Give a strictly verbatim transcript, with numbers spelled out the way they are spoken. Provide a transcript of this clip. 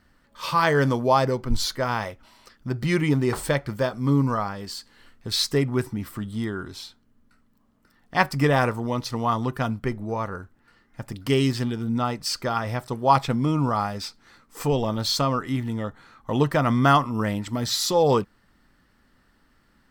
higher in the wide open sky. The beauty and the effect of that moonrise have stayed with me for years. I have to get out every once in a while and look on big water. I have to gaze into the night sky. I have to watch a moonrise full on a summer evening, or, or look on a mountain range. My soul, it,